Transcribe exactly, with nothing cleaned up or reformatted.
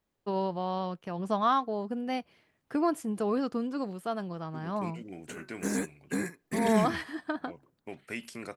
또 뭐 이렇게 엉성하고 근데 그건 진짜 어디서 돈 주고 못 사는 그거 돈 거잖아요. 주고 절대 못 사는 거죠. 어. 뭐, 뭐 베이킹 같은